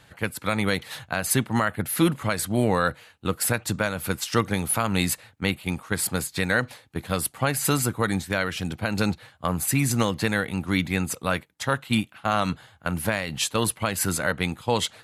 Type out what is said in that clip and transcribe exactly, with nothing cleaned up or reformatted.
But anyway, a supermarket food price war looks set to benefit struggling families making Christmas dinner because prices, according to the Irish Independent, on seasonal dinner ingredients like turkey, ham and veg, those prices are being cut